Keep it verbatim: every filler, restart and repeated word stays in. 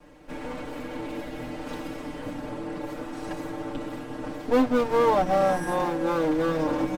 Whoa, whoa, whoa, whoa, whoa, whoa.